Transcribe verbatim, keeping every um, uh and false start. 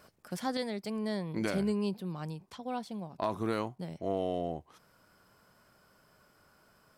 그 사진을 찍는 네. 재능이 좀 많이 탁월하신 것 같아요. 아 그래요? 네. 어.